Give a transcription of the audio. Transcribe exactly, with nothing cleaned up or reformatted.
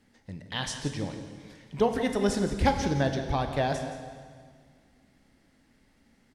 and ask to join. And don't forget to listen to the Capture the Magic podcast